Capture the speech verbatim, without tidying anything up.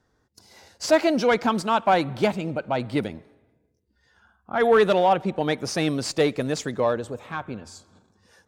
Second, joy comes not by getting, but by giving. I worry that a lot of people make the same mistake in this regard as with happiness.